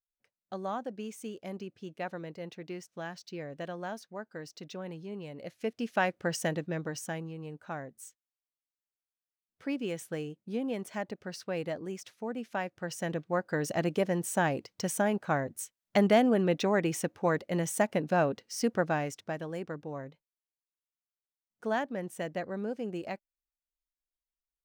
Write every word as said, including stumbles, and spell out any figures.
A law the B C N D P government introduced last year that allows workers to join a union if fifty-five percent of members sign union cards. Previously, unions had to persuade at least forty-five percent of workers at a given site to sign cards, and then win majority support in a second vote supervised by the labor board. Gladman said that removing the ex-